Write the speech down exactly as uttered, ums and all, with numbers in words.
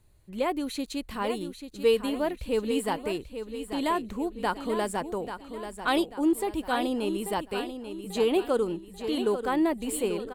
आदल्या दिवशीची थाळी वेदीवर ठेवली जाते, तिला धूप दाखवला जातो आणि उंच ठिकाणी नेली जाते जेणेकरून ती लोकांना दिसेल